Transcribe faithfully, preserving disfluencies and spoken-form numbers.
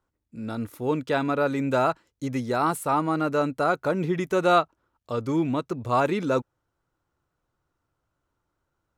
ನನ್ ಫೋನ್ ಕ್ಯಾಮರಾಲಿಂದ ಇದ್ ಯಾ ಸಾಮಾನದ ಅಂತ ಕಂಡ್ಹಿಡಿತದ, ಅದೂ ಮತ್ ಭಾರೀ ಲಗೂನ.